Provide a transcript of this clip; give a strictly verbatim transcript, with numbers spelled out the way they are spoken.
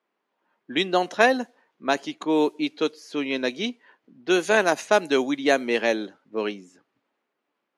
L'une d'entre elles, Makiko Hitotsuyanagi, devint la femme de William Merrell Voorhees.